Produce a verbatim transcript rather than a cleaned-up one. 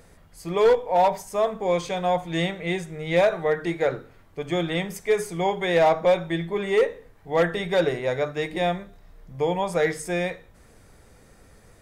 Slope of some portion of limb is near vertical, तो जो limbs के slope है यहाँ पर बिल्कुल ये वर्टिकल है। अगर देखिए हम दोनों साइड से